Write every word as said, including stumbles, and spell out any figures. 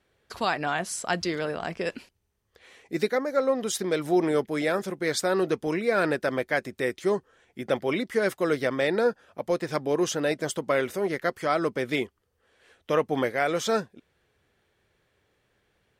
quite nice. I do really like it. Ειδικά μεγαλώντας στη Μελβούρνη, όπου οι άνθρωποι αισθάνονται πολύ άνετα με κάτι τέτοιο, ήταν πολύ πιο εύκολο για μένα από ότι θα μπορούσε να ήταν στο παρελθόν για κάποιο άλλο παιδί. Τώρα που μεγάλωσα,